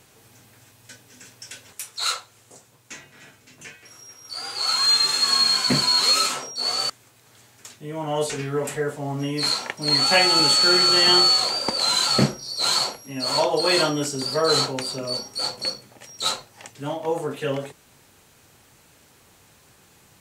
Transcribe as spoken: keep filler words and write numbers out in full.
You want to also be real careful on these. When you're tightening the screws down, you know, all the weight on this is vertical, so don't overkill it.